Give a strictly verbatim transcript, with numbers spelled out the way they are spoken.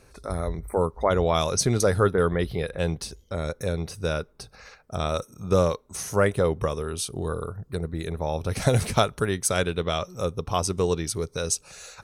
um, for quite a while. As soon as I heard they were making it, and uh, and that uh, the Franco brothers were going to be involved, I kind of got pretty excited about uh, the possibilities with this.